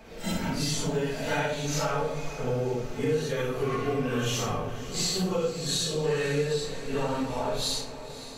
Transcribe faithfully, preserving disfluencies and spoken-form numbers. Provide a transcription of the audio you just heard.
This is from the Academy trial, or years ago, called the Woman Trial. This is all working in small areas in our hearts.